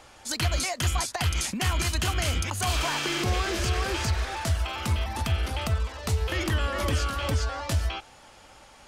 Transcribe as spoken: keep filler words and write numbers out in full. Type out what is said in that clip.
Together, yeah, just like that. Now give it to me. A soul clap. Boys, boys.